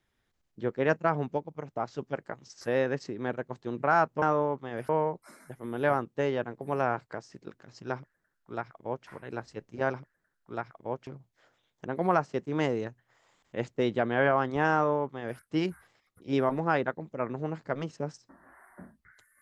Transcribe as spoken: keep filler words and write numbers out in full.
Yo quería trabajar un poco, pero estaba súper cansé. deci- Me recosté un rato, me dejó, después me levanté, ya eran como las casi, casi las, las ocho, por ahí, las siete, ya las, las ocho. Eran como las siete y media. Este, ya me había bañado, me vestí y vamos a ir a comprarnos unas camisas